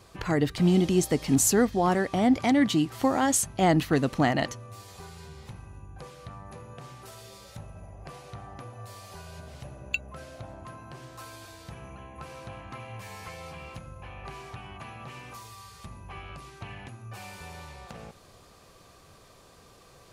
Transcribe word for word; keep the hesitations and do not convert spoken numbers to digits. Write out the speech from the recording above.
part of communities that conserve water and energy for us and for the planet.